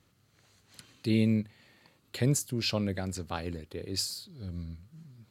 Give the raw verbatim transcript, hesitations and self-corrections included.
den kennst du schon eine ganze Weile. Der ist ähm,